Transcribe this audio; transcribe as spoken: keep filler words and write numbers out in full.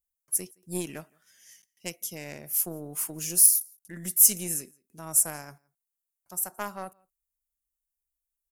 Tu sais, il est là. Fait que euh, faut, faut juste l'utiliser dans sa, dans sa part